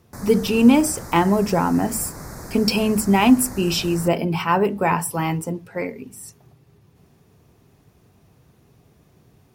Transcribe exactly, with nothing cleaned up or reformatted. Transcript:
The genus Ammodramus contains nine species that inhabit grasslands and prairies.